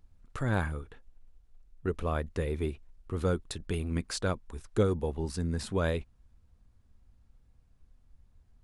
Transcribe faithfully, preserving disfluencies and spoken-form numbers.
"Proud," replied Davy, provoked at being mixed up with Gobobbles in this way.